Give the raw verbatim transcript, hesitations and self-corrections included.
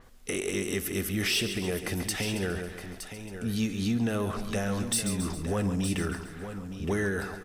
If if you're shipping a container, you you know down to one meter where